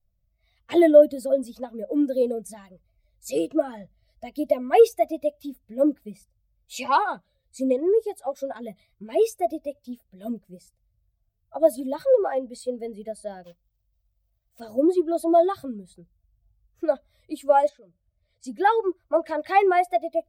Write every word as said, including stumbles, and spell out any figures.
Alle Leute sollen sich nach mir umdrehen und sagen: »Seht mal, da geht der Meisterdetektiv Blomqvist.« Ja, sie nennen mich jetzt auch schon alle Meisterdetektiv Blomqvist. Aber sie lachen immer ein bisschen, wenn sie das sagen. Warum sie bloß immer lachen müssen? Na, ich weiß schon. Sie glauben, man kann kein Meisterdetektiv